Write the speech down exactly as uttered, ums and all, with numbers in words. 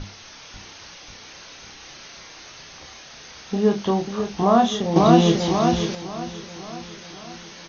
ютуб маша и медведь.